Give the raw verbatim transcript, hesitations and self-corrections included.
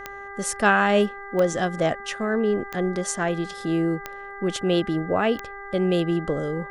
The sky was of that charming undecided hue which may be white and may be blue.